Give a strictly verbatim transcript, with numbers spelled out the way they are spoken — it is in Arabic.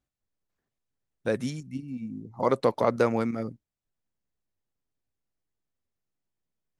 فدي دي حوار التوقعات ده مهم أوي.